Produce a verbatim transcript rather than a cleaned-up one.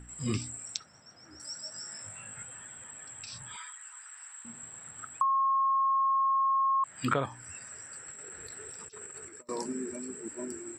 करो